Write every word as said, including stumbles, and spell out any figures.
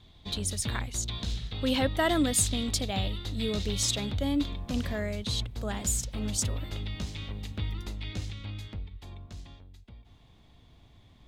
Jesus Christ. We hope that in listening today, you will be strengthened, encouraged, blessed, and restored.